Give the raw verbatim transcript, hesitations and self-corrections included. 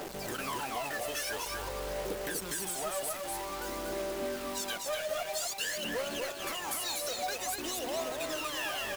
We're no longer for sure. The business is lousy. Step, step, step. Well, the biggest new home in the land.